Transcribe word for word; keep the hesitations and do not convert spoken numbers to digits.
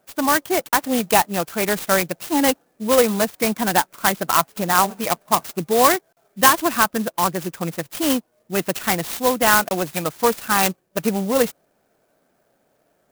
the market. That's when you get, you know, traders starting to panic, really lifting kind of that price of optionality across the board. That's what happened in August of twenty fifteen with the China slowdown. It was, you know, the first time that people really